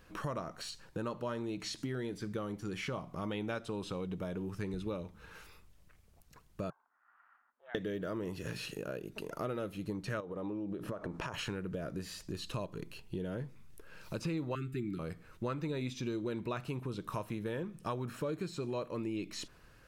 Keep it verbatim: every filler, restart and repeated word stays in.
products. They're not buying the experience of going to the shop. I mean, that's also a debatable thing as well. But, yeah, dude, I mean, I don't know if you can tell, but I'm a little bit fucking passionate about this this topic, you know? I'll tell you one thing, though. One thing I used to do when Black Ink was a coffee van, I would focus a lot on the experience.